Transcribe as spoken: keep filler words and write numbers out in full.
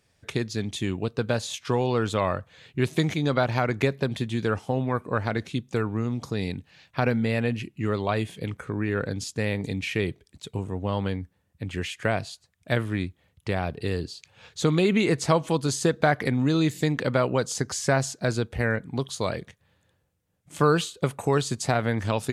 kids into, what the best strollers are. You're thinking about how to get them to do their homework or how to keep their room clean, how to manage your life and career and staying in shape. It's overwhelming and you're stressed. Every dad is. So maybe it's helpful to sit back and really think about what success as a parent looks like. First, of course, it's having healthy